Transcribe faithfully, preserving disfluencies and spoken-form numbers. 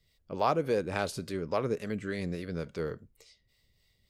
A lot of it has to do, a lot of the imagery and the, even the, the